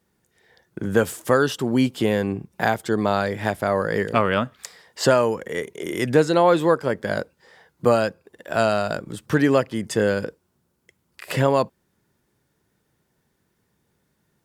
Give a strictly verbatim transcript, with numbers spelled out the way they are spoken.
The first weekend after my half hour air. Oh, really? So it, it doesn't always work like that, but uh, I was pretty lucky to come up